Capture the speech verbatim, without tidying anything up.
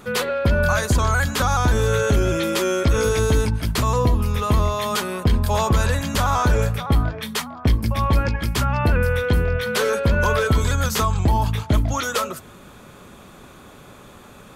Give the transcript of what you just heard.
I surrender, yeah, yeah, yeah. Oh Lord, yeah. For Belinda, yeah. For Belinda, yeah. Yeah. Oh baby, give me some more and put it on the